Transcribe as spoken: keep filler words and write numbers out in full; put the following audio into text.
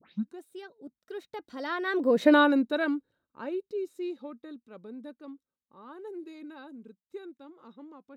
स्वस्य उत्कृष्टफलानां घोषणानन्तरम् I T C hotel प्रबन्धकम् आनन्देन नृत्यन्तम् अहम् अपश्यम्।